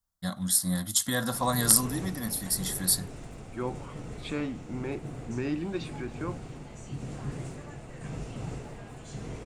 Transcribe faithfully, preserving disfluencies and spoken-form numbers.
Yapmışsın ya. Hiçbir yerde falan yazılı değil miydi Netflix'in şifresi? Yok. Şey, me- mailin de şifresi yok.